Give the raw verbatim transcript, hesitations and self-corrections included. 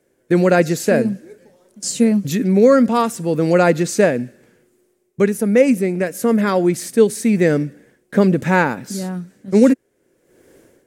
than what I just said. It's true. More impossible than what I just said. But it's amazing that somehow we still see them come to pass. Yeah. And what